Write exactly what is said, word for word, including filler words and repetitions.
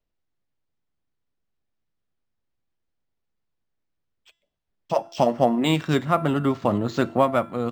ของของผมนี่คือถ้าเป็นฤดูฝนรู้สึกว่าแบบเออ